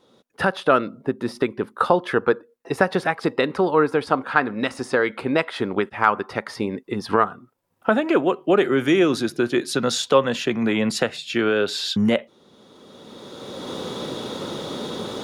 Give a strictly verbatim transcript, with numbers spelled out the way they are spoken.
touched on the distinctive culture, but is that just accidental, or is there some kind of necessary connection with how the tech scene is run? I think it, what, what it reveals is that it's an astonishingly incestuous net